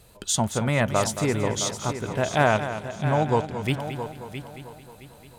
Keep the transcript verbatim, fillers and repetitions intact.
som förmedlas till oss att det är något viktigt.